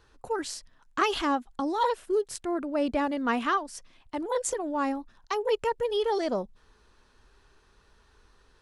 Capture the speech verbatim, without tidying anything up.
Of course, I have a lot of food stored away down in my house, and once in a while I wake up and eat a little.